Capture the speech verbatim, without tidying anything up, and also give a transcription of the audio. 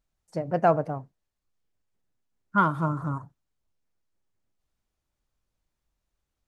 चल बताओ बताओ। हाँ हाँ हाँ।